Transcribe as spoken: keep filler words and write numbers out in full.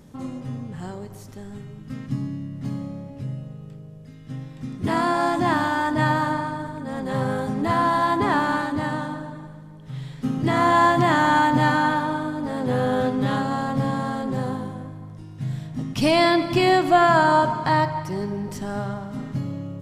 How it's done. Na na na na na na na na na na na na na na. I can't give up acting tough.